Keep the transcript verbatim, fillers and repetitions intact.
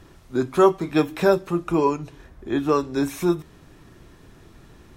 The Tropic of Capricorn is on the southern